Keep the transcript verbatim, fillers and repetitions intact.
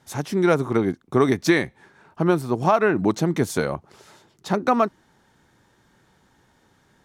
사춘기라서 그러겠, 그러겠지 하면서도 화를 못 참겠어요. 잠깐만